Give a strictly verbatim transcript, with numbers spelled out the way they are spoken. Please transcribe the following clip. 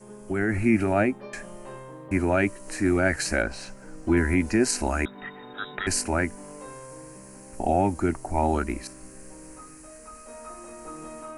Where he liked, he liked to access. Where he disliked, disliked all good qualities.